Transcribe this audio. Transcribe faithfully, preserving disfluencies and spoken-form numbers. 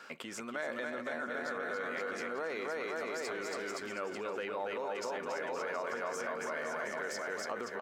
Yankees in the Mariners, in the Mariners, Yankees in the Rays, you know, will they all look the same way? There's other